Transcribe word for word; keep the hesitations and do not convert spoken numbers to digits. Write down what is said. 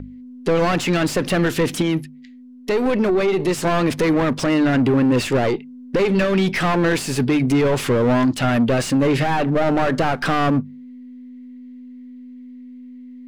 They're launching on September fifteenth. They wouldn't have waited this long if they weren't planning on doing this right. They've known e-commerce is a big deal for a long time, Dustin. They've had Walmart dot com